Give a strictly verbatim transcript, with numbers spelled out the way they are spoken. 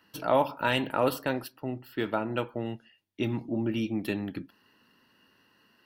auch ein Ausgangspunkt für Wanderungen im umliegenden Gebiet.